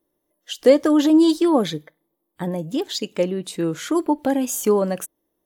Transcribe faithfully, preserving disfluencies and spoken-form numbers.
что это уже не ежик, а надевший колючую шубу поросенок